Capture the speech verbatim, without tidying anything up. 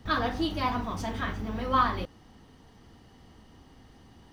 อ่ะแล้วที่แกทำของฉันหายฉันยังไม่ว่าเลย